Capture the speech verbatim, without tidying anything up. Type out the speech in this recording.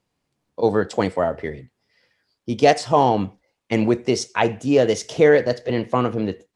over a twenty-four hour period. He gets home, and with this idea, this carrot that's been in front of him the